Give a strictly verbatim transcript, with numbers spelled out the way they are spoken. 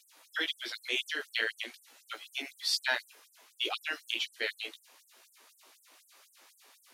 third was a major variant of Hindustani, the other major variant